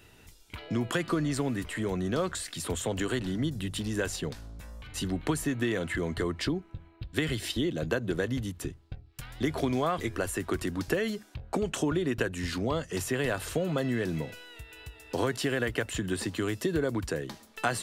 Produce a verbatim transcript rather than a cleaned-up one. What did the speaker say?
Nous préconisons des tuyaux en inox qui sont sans durée limite d'utilisation. Si vous possédez un tuyau en caoutchouc, vérifiez la date de validité. L'écrou noir est placé côté bouteille, contrôlez l'état du joint et serrez à fond manuellement. Retirez la capsule de sécurité de la bouteille.